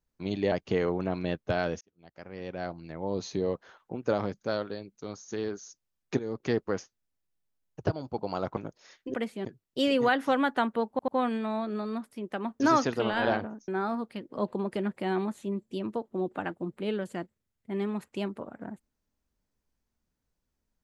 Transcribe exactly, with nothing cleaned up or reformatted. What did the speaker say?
familia que una meta, decir, una carrera, un negocio, un trabajo estable. Entonces, creo que pues estamos un poco malas con la- Impresión. Y de igual forma tampoco con- no, no nos sintamos Entonces, de no, cierta manera, claro, presionados o, que, o como que nos quedamos sin tiempo como para cumplirlo. O sea, tenemos tiempo, ¿verdad?